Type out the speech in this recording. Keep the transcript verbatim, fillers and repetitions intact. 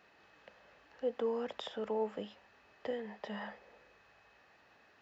эдуард суровый тнт